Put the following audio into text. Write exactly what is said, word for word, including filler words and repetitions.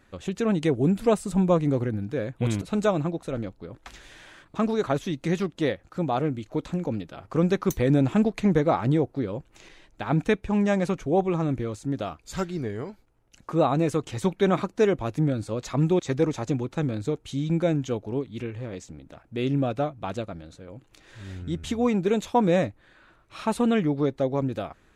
실제로는 이게 온두라스 선박인가 그랬는데 어쨌든 음. 선장은 한국 사람이었고요. 한국에 갈 수 있게 해줄게 그 말을 믿고 탄 겁니다. 그런데 그 배는 한국행 배가 아니었고요. 남태평양에서 조업을 하는 배였습니다. 사기네요. 그 안에서 계속되는 학대를 받으면서 잠도 제대로 자지 못하면서 비인간적으로 일을 해야 했습니다. 매일마다 맞아가면서요. 음. 이 피고인들은 처음에 하선을 요구했다고 합니다.